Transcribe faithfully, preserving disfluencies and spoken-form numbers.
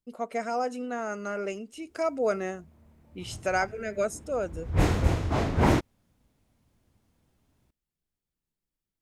qualquer raladinho na, na lente e acabou, né? Estraga o negócio todo.